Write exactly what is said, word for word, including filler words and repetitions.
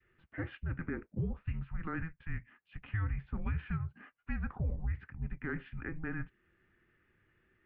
He's passionate about all things related to security solutions, physical risk mitigation and management.